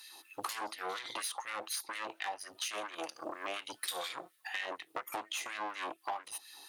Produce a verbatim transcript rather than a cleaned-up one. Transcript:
Gunther described Snake as a genial, medical, and perpetually on the